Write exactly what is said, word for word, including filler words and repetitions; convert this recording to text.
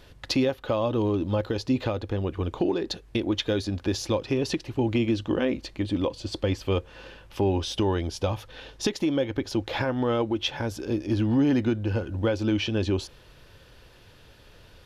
T F card or micro S D card, depending on what you want to call it, it which goes into this slot here. sixty-four gig is great, gives you lots of space for for storing stuff. sixteen megapixel camera, which has is really good resolution, as you'll